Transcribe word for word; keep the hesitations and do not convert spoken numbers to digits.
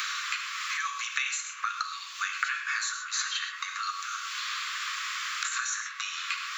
It will be based in Bangalore, where Grab has a research and development facility.